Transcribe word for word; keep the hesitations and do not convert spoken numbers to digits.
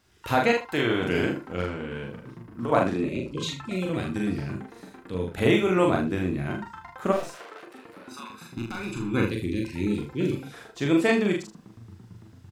바게트를 로 만드느냐, 또 식빵으로 만드느냐, 또 베이글로 만드느냐, 크로스. 그래서 이 빵의 종류가 일단 굉장히 다양해졌고요. 지금 샌드위치